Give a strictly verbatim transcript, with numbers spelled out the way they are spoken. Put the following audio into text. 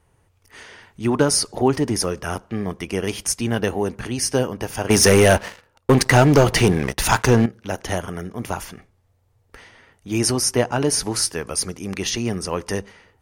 Judas holte die Soldaten und die Gerichtsdiener der Hohenpriester und der Pharisäer und kam dorthin mit Fackeln, Laternen und Waffen. Jesus, der alles wusste, was mit ihm geschehen sollte,